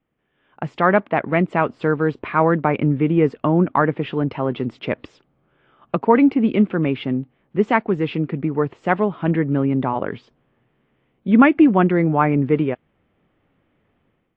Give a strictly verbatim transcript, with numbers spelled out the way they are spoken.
a startup that rents out servers powered by NVIDIA's own artificial intelligence chips. According to the information, this acquisition could be worth several hundred million dollars. You might be wondering why NVIDIA